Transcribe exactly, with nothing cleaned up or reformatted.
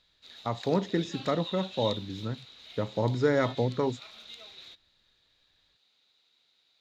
A fonte que eles citaram foi a Forbes, né? Que a Forbes é, aponta os